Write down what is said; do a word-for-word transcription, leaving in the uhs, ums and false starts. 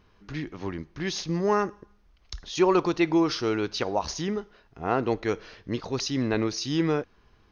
plus, volume plus, moins. Sur le côté gauche, le tiroir SIM, hein, donc euh, micro SIM, nano SIM.